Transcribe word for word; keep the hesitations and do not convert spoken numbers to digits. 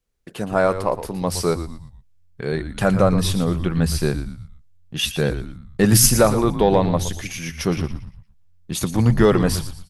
erken hayata atılması, e, kendi annesini öldürmesi, işte eli silahlı dolanması küçücük çocuk. İşte bunu görmesi